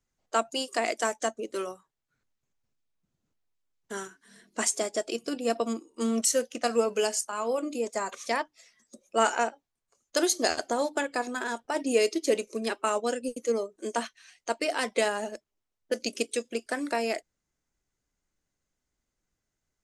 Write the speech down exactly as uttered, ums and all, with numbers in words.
tapi kayak cacat gitu loh. Nah, pas cacat itu dia pem, sekitar dua belas tahun dia cacat, lah, terus nggak tahu karena apa dia itu jadi punya power gitu loh, entah. Tapi ada sedikit cuplikan kayak